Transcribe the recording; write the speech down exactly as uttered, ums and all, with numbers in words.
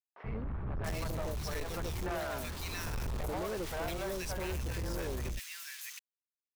Aquí la...